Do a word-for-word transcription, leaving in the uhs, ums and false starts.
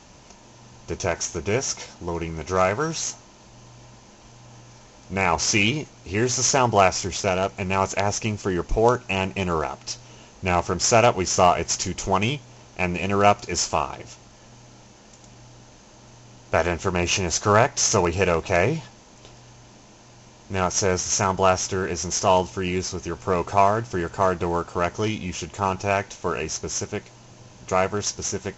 Detects the disc, loading the drivers. Now see, here's the Sound Blaster setup, and now it's asking for your port and interrupt. Now from setup we saw it's two twenty, and the interrupt is five. That information is correct, so we hit OK. Now it says the Sound Blaster is installed for use with your Pro card. For your card to work correctly, you should contact for a specific driver-specific